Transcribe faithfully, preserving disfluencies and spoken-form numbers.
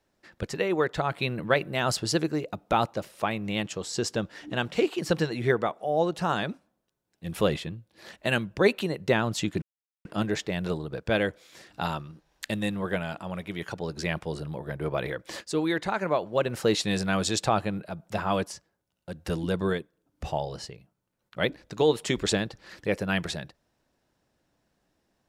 But today we're talking right now specifically about the financial system. And I'm taking something that you hear about all the time, inflation, and I'm breaking it down so you can understand it a little bit better. Um, and then we're going to, I want to give you a couple examples and what we're going to do about it here. So we were talking about what inflation is, and I was just talking about how it's a deliberate policy, right? The goal is two percent. They got to nine percent.